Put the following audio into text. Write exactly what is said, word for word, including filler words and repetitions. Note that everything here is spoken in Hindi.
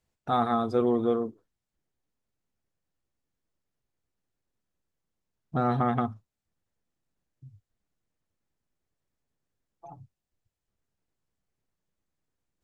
हाँ हाँ, जरूर जरूर। हाँ हाँ हाँ।